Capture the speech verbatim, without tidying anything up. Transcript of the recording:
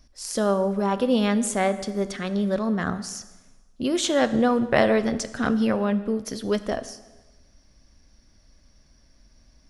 So Raggedy Ann said to the tiny little mouse, "You should have known better than to come here when Boots is with us."